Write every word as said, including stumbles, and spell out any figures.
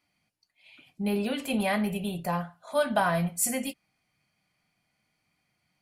Negli ultimi anni di vita, Holbein si dedicò